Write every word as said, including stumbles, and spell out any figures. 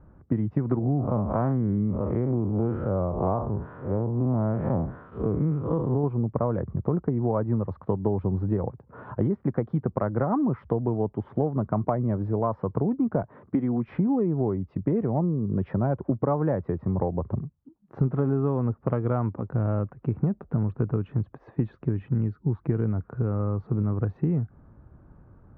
перейти в другую. Должен управлять. Не только его один раз кто-то должен сделать. А есть ли какие-то программы, чтобы вот условно компания взяла сотрудника, переучила его, и теперь он начинает управлять этим роботом? Централизованных программ пока таких нет, потому что это очень специфический, очень узкий рынок, особенно в России.